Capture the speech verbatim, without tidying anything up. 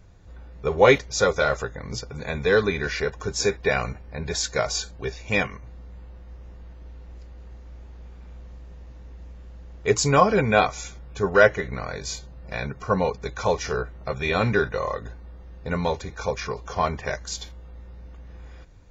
The white South Africans and their leadership could sit down and discuss with him. It's not enough to recognize and promote the culture of the underdog in a multicultural context.